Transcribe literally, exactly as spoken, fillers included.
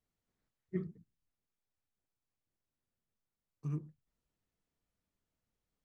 Hı hı.